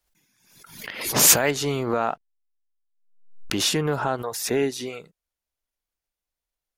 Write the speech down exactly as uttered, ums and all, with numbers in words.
祭神はビシュヌ派の聖人